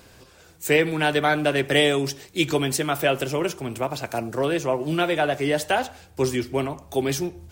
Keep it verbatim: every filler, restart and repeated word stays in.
fem una demanda de preus i comencem a fer altres obres, com ens va passar a Can Rodes, o alguna vegada que ja estàs, doncs dius, bueno, com és un...